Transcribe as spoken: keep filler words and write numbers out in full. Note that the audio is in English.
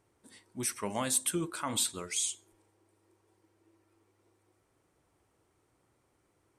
which provides two counsellors.